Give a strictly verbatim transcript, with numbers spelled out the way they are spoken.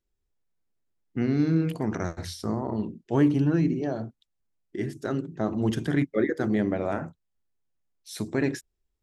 Mm, con razón. Oye, ¿quién lo diría? Es tan, tan- mucho territorio también, ¿verdad? Súper